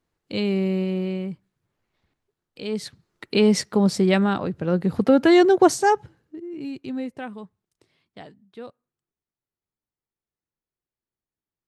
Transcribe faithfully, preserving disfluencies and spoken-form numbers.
Eh, es, es, ¿cómo se llama? Uy, perdón, que justo me está llegando un WhatsApp y, y me distrajo. Ya, yo